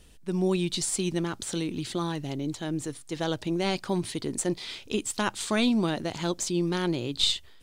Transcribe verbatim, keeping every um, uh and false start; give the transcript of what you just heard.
the more you just see them absolutely fly then in terms of developing their confidence. And it's that framework that helps you manage